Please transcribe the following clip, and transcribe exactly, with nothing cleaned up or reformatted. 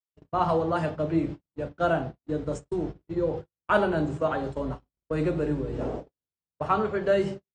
maaha wallahi qabiil iyo qaran iyo dastuur iyo calan aan difaacayo toona way ga bari weeyaan waxaan u xidhay